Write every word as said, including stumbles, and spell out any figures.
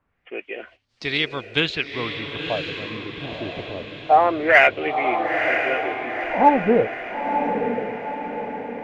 Good, yeah. Did he ever visit Rosie's apartment? I mean, the teacher's apartment? Um, yeah, I believe he... Oh, this.